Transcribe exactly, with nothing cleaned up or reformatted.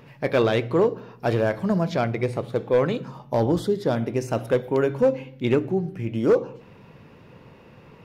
একটা লাইক করো, আর যারা এখন আমার চ্যানেলটিকে সাবস্ক্রাইব করোনি অবশ্যই চ্যানেলটিকে সাবস্ক্রাইব করে রেখো এরকম ভিডিও